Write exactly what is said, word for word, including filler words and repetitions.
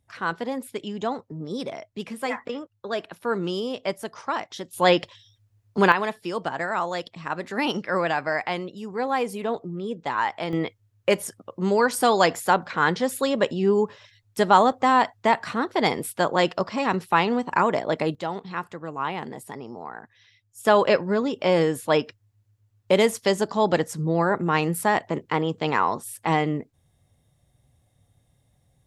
confidence that you don't need it. Because yeah. I think like for me, it's a crutch. It's like when I want to feel better, I'll like have a drink or whatever. And you realize you don't need that. And it's more so like subconsciously, but you develop that, that confidence that like, okay, I'm fine without it. Like I don't have to rely on this anymore. So it really is like, it is physical, but it's more mindset than anything else. And